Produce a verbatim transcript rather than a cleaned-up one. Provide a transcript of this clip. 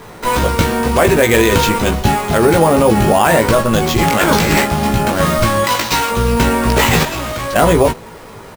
Why did I get the achievement? I really want to know why I got an achievement. Tell me what